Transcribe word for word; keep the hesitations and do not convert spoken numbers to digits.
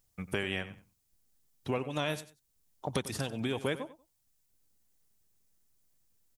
Bastante bien. ¿Tú alguna vez competiste en algún videojuego?